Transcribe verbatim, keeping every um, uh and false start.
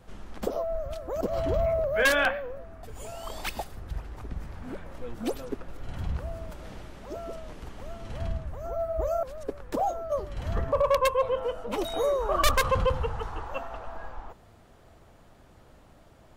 به